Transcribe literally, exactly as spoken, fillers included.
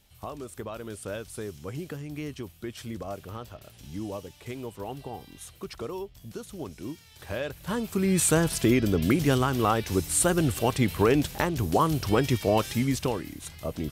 हम इसके बारे में सैफ से वही कहेंगे जो पिछली बार कहा था, you are the king of rom-coms, कुछ करो, दिस वन टू। खैर, thankfully Saif stayed in the media limelight with seven forty print and one twenty-four T V stories. अपनी